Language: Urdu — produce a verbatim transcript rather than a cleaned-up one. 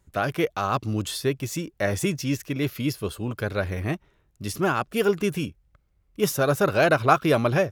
تاکہ آپ مجھ سے کسی ایسی چیز کے لیے فیس وصول کر رہے ہیں جس میں آپ کی غلطی تھی۔ یہ سراسر غیر اخلاقی عمل ہے۔